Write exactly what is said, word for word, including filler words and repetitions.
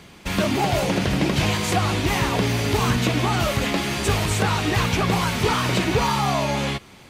The more, you can't stop now. Rock and load, don't stop now. Come on, rock and roll.